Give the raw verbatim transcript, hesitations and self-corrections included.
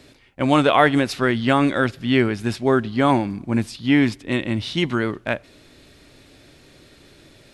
And one of the arguments for a young earth view is this word yom, when it's used in, in Hebrew, uh,